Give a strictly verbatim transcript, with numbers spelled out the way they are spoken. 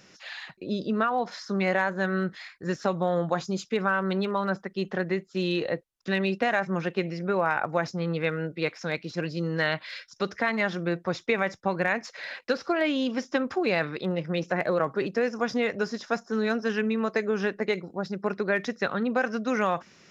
I, i mało w sumie razem ze sobą właśnie śpiewamy. Nie ma u nas takiej tradycji, przynajmniej teraz, może kiedyś była właśnie, nie wiem, jak są jakieś rodzinne spotkania, żeby pośpiewać, pograć. To z kolei występuje w innych miejscach Europy i to jest właśnie dosyć fascynujące, że mimo tego, że tak jak właśnie Portugalczycy, oni bardzo dużo